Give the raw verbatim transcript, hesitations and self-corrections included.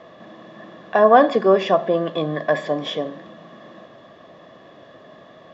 I want to go shopping in Asuncion